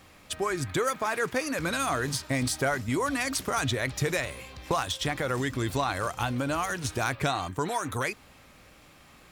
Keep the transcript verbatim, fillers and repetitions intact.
Boys Durafighter paint at Menards and start your next project today. Plus, check out our weekly flyer on menards dot com for more great